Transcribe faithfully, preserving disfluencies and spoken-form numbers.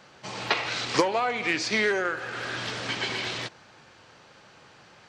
The light is here.